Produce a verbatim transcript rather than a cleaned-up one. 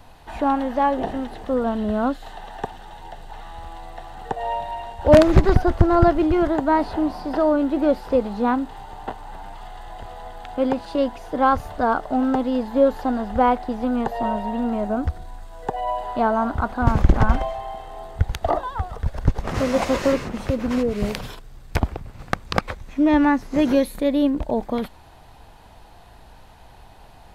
Şu an özel gücümüzü kullanıyoruz. Oyuncu da satın alabiliyoruz. Ben şimdi size oyuncu göstereceğim. Helice X, Rasta, onları izliyorsanız, belki izlemiyorsanız bilmiyorum. Yalan atamam şu an. Böyle takılıp düşebiliyoruz. Şimdi hemen size göstereyim o kostüm.